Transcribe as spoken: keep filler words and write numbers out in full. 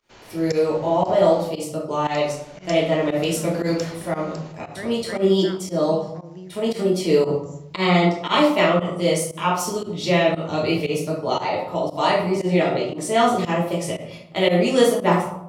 through all my old Facebook Lives that I'd done in my Facebook group from twenty twenty till twenty twenty-two, and I found this absolute gem of a Facebook Live called Five Reasons You're Not Making Sales and How to Fix It. And I re-listened back